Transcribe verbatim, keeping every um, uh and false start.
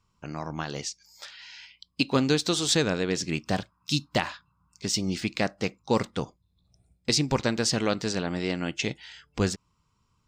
normales. Y cuando esto suceda debes gritar quita, que significa te corto. Es importante hacerlo antes de la medianoche, pues